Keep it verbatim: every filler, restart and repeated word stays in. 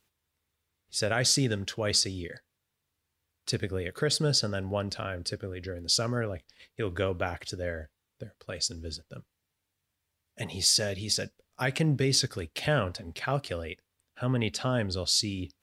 He said, I see them twice a year, typically at Christmas, and then one time, typically during the summer, like he'll go back to their, their place and visit them. And he said, he said, I can basically count and calculate how many times I'll see